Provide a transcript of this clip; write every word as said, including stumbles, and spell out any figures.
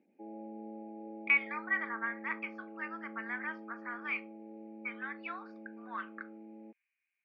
El nombre de la banda es un juego de palabras basado en Thelonious Monk.